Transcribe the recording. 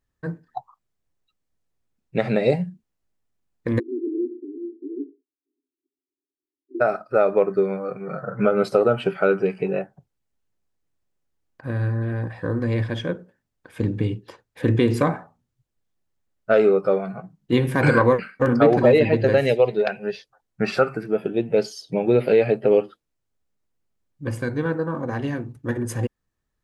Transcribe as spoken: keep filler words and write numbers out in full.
ان احنا ايه؟ إن لا لا، برضو ما ما بنستخدمش في حالات زي كده. آه إحنا قلنا هي خشب في البيت، في البيت صح؟ ايوه طبعا. ينفع تبقى بره البيت او ولا في هي في اي البيت حته تانية بس؟ برضو، يعني مش مش شرط تبقى في البيت بس، موجوده في اي حته برضو. بستخدمها إن أنا أقعد عليها مجلس عليها.